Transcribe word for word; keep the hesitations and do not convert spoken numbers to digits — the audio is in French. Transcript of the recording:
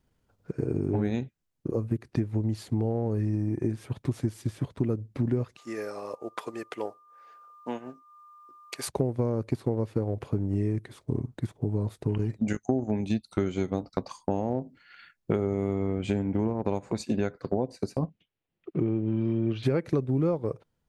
euh, Oui, avec des vomissements et, et surtout, c'est c'est surtout la douleur qui est euh, au premier plan. mhm. Qu'est-ce qu'on va, qu'est-ce qu'on va faire en premier? Qu'est-ce qu'on, qu'est-ce qu'on va instaurer? Du coup, vous me dites que j'ai vingt-quatre ans, euh, j'ai une douleur de la fosse iliaque droite, c'est ça? Euh, je dirais que la douleur.